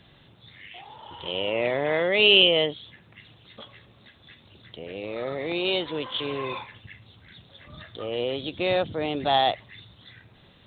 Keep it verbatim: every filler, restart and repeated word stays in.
There he is. There he is with you. There's your girlfriend back.